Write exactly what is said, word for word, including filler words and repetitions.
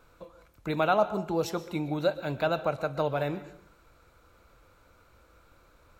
primarà la puntuació obtinguda en cada apartat del barem